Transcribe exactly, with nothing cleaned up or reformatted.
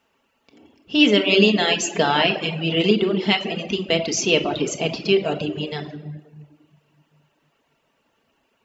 He is a really nice guy, and we really don't have anything bad to say about his attitude or demeanor.